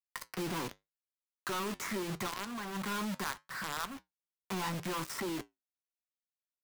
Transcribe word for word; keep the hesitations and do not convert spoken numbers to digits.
It'll go to dawn landrum dot com and you'll see